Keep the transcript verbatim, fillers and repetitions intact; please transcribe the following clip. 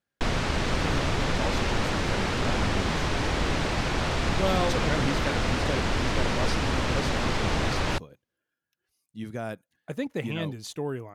Well, so apparently he's got a, he's got a, he's got a busted, busted foot. You've got. I think the hand know, is storyline.